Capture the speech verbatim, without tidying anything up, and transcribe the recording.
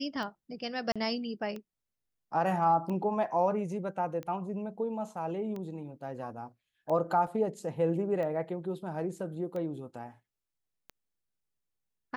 सकती था, लेकिन मैं बना ही नहीं पाई। अरे हाँ, तुमको मैं और इजी बता देता हूँ जिनमें कोई मसाले यूज नहीं होता है ज्यादा, और काफी अच्छा हेल्दी भी रहेगा क्योंकि उसमें हरी सब्जियों का यूज होता है।